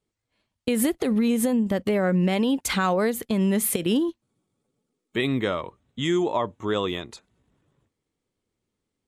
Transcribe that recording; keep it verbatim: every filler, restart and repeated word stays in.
Is it the reason that there are many towers in the city? Bingo! You are brilliant.